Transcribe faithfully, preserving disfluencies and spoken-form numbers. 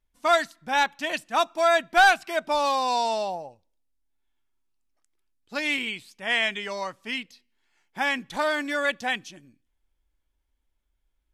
First Baptist Upward Basketball! Please stand to your feet and turn your attention